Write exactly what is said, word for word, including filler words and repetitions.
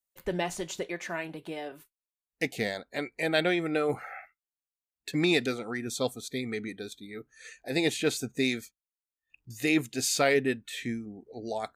the message that you're trying to give. It can. And and I don't even know, to me it doesn't read as self-esteem, maybe it does to you. I think it's just that they've they've decided to lock